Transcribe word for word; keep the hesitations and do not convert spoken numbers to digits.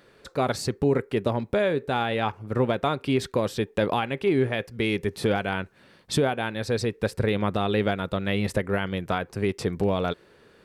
karssipurkki tuohon pöytään ja ruvetaan kiskoa sitten, ainakin yhdet biitit syödään, syödään ja se sitten striimataan livenä tonne Instagramin tai Twitchin puolelle.